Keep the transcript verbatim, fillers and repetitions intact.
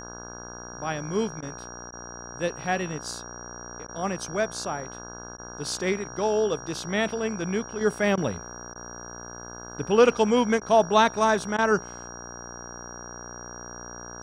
by a movement that had in its, on its website the stated goal of dismantling the nuclear family. The political movement called Black Lives Matter